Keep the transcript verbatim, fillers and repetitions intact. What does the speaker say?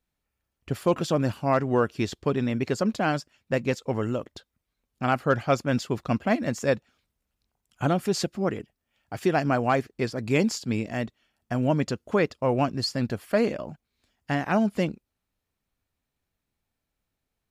to focus on the hard work he's putting in, because sometimes that gets overlooked. And I've heard husbands who've complained and said, I don't feel supported. I feel like my wife is against me and, and want me to quit or want this thing to fail. And I don't think